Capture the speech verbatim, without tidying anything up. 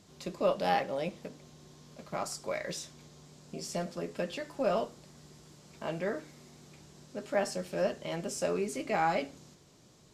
to quilt diagonally across squares. You simply put your quilt under the presser foot and the Sew Easy guide,